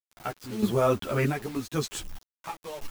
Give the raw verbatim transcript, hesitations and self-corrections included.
accident as well. I mean, like, it was just hot dog.